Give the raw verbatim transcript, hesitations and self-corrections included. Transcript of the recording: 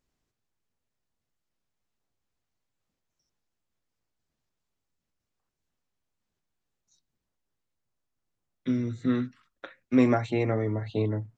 Ujú. Me imagino, me imagino.